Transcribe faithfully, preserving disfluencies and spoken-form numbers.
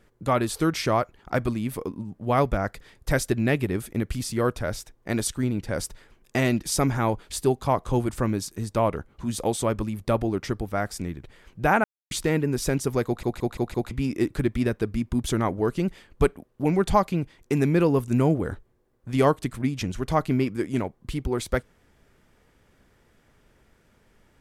got his third shot, I believe, a while back, tested negative in a P C R test and a screening test, and somehow still caught COVID from his, his daughter, who's also, I believe, double or triple vaccinated. That I understand in the sense of like, okay, okay, okay, okay, could, be, it, could it be that the beep boops are not working? But when we're talking in the middle of the nowhere, the Arctic regions, we're talking maybe, you know, people are spec.